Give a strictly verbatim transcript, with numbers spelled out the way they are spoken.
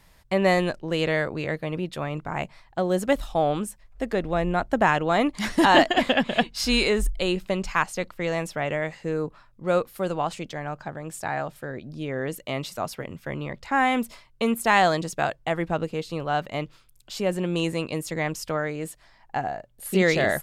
And then later we are going to be joined by Elizabeth Holmes, the good one, not the bad one. Uh, she is a fantastic freelance writer who wrote for the Wall Street Journal covering style for years. And she's also written for New York Times, InStyle, and just about every publication you love. And she has an amazing Instagram stories uh, series. Feature.